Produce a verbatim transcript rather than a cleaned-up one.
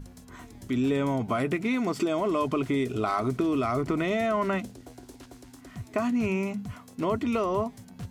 పిల్లేమో బయటకి, ముసలేమో లోపలికి లాగుతూ లాగుతూనే ఉన్నాయి. కానీ నోటిలో